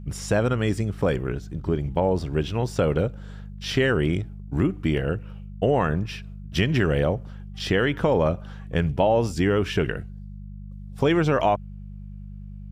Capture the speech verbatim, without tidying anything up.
and seven amazing flavors, including Ball's Original Soda, Cherry, Root Beer, Orange, Ginger Ale, Cherry Cola, and Ball's Zero Sugar. Flavors are often